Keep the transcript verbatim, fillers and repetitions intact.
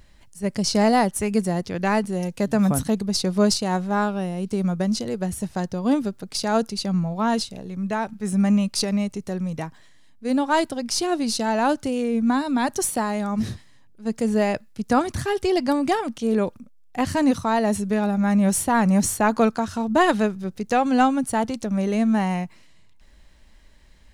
זה קשה להציג את זה, את יודעת, זה קטע נכון. מצחיק בשבוע שעבר, הייתי עם הבן שלי באספת הורים, ופגשה אותי שם מורה שלימדה בזמני כשאני הייתי תלמידה. והיא נורא התרגשה, והיא שאלה אותי, מה, מה את עושה היום? וכזה, פתאום התחלתי לגמגם, כאילו, איך אני יכולה להסביר לה מה אני עושה? אני עושה כל כך הרבה, ו- ופתאום לא מצאתי את המילים...